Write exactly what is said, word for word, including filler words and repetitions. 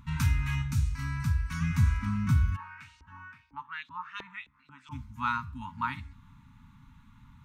Lọc này có hai hệ người dùng và của máy.